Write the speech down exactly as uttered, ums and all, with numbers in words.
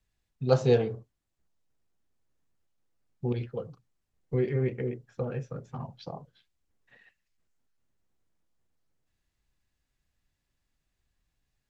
La série. Oui, quoi. Oui, oui, oui. Ça, ça, ça, ça.